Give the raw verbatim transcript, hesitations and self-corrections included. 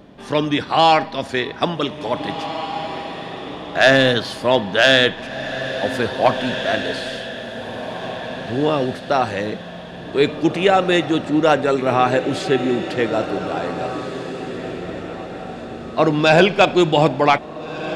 from the heart of a humble cottage as from that of a haughty palace. धुआं उठता है तो एक कुटिया में जो चूल्हा जल रहा है उससे भी उठेगा तो जाएगा। और महल का कोई बहुत बड़ा